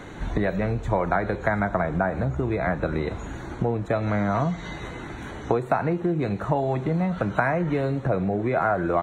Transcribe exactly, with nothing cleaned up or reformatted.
giờ đang trổ đáy được can cái này đáy nó cứ việc ai tự liệt môn chân mà nó phối sản ấy cứ dừng khô chứ nè phần tái dương thở mù vi ai loạn